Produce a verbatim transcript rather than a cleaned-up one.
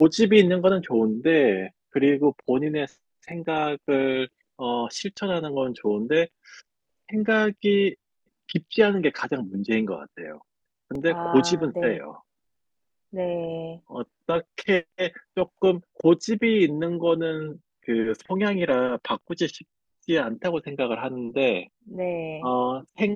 고집이 있는 거는 좋은데 그리고 본인의 생각을 어 실천하는 건 좋은데 생각이 깊지 않은 게 가장 문제인 것 같아요. 근데 아 고집은 네. 세요. 네. 어떻게 쪼끔 고집이 있는 거는 그 성향이라 바꾸기 쉽지 않다고 생각을 하는데 네. 어